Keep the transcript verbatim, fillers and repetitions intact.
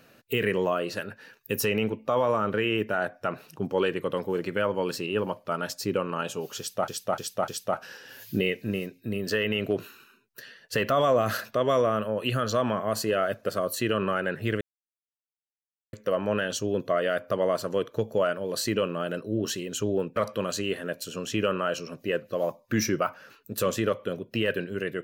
erilaisen. Että se ei niinku tavallaan riitä, että kun poliitikot on kuitenkin velvollisia ilmoittaa näistä sidonnaisuuksista, niin, niin, niin se ei niinku, se ei tavallaan, tavallaan ole ihan sama asia, että sä oot sidonnainen hirvittävän moneen suuntaan ja että tavallaan sä voit koko ajan olla sidonnainen uusiin suuntaan, verrattuna siihen, että se sun sidonnaisuus on tietyllä tavalla pysyvä, että se on sidottu jonkun tietyn yrityksen